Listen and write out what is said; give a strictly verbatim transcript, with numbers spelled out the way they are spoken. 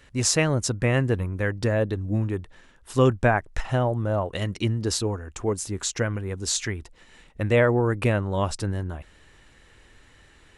The assailants, abandoning their dead and wounded, flowed back pell-mell and in disorder towards the extremity of the street, and there were again lost in the night.